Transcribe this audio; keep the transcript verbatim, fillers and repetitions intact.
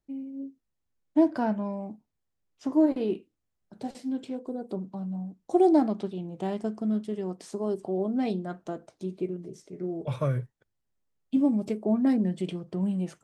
えーなんかあの、すごい、私の記憶だと、あの、コロナの時に大学の授業ってすごいこうオンラインになったって聞いてるんですけど、はい。今も結構オンラインの授業って多いんですか？